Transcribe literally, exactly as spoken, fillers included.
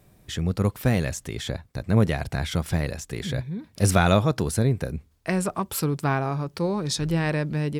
És a motorok fejlesztése, tehát nem a gyártása, a fejlesztése. Uh-huh. Ez vállalható szerinted? Ez abszolút vállalható, és a gyár ebbe egy